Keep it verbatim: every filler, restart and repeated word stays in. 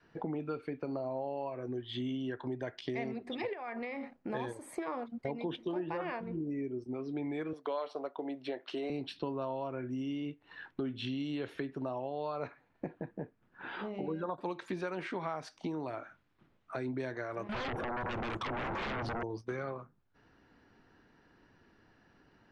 comida feita na hora, no dia, comida É quente. muito melhor, né? Nossa É, Senhora, não é tem o nem o que costume já dos comparar, né? mineiros, né? Os mineiros gostam da comidinha quente toda hora ali, no dia, feito na hora. Hoje É. ela falou que fizeram um churrasquinho lá, aí em B H. Ela tá com os irmãos dela.